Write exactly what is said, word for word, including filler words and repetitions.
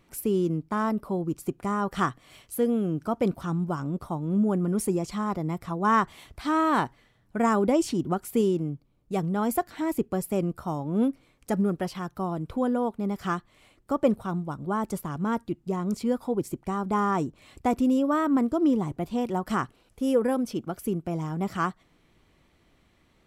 วัคซีนต้านโควิด สิบเก้า ค่ะซึ่งก็เป็นความหวังของมวลมนุษยชาตินะคะว่าถ้าเราได้ฉีดวัคซีนอย่างน้อยสัก ห้าสิบเปอร์เซ็นต์ ของจำนวนประชากรทั่วโลกเนี่ยนะคะก็เป็นความหวังว่าจะสามารถหยุดยั้งเชื้อโควิด สิบเก้า ได้แต่ทีนี้ว่ามันก็มีหลายประเทศแล้วค่ะที่เริ่มฉีดวัคซีนไปแล้วนะคะ